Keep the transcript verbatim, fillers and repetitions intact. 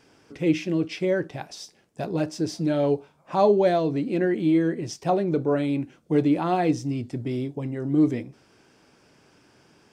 rotational chair test that lets us know how well the inner ear is telling the brain where the eyes need to be when you're moving.